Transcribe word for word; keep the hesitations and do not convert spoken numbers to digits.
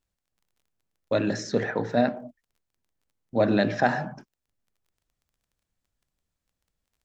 ولا السلحفاة ولا الفهد؟